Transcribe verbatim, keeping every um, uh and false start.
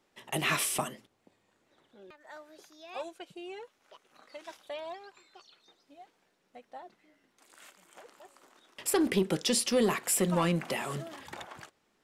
and have fun. Um, over here. Over here? Yeah. Okay, up there? Yeah. Yeah, like that. Some people just relax and wind down.